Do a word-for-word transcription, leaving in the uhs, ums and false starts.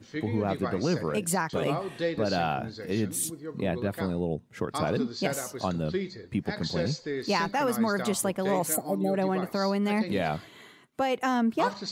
people who have to deliver it. Exactly. But, but uh, it's yeah, definitely a little short-sighted yes. on the people complaining. Yeah, that was more of just like a little side note I wanted to throw in there. Yeah. But um, yeah,